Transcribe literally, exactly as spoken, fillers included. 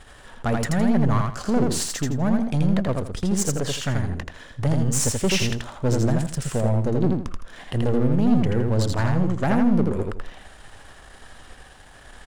By tying a knot close to one end of a piece of the strand, then sufficient was left to form the loop, and the remainder was wound round the rope